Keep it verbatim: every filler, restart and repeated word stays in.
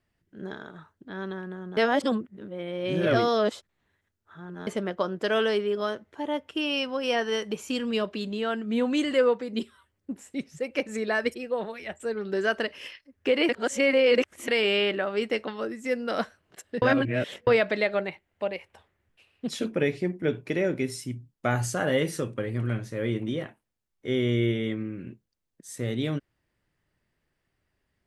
No, no, no, no, no. Te vaya un Yo la vi. Dios. Ah, no, ese me controlo y digo: "¿Para qué voy a de decir mi opinión, mi humilde opinión? Si sé que si la digo voy a hacer un desastre. ¿Querés coser? Créelo", ¿viste? Como diciendo: Claro, "Bueno, mira, voy a pelear con e por esto". yo por ejemplo creo que si pasara eso, por ejemplo, no sé, hoy en día, em, sería